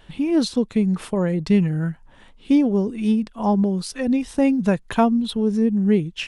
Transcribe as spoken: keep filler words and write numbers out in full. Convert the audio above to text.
He is looking for a dinner. He will eat almost anything that comes within reach.